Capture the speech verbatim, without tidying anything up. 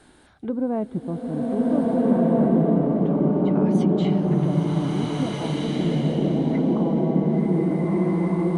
Dobroveče, poštovani slušalci. Ćasić.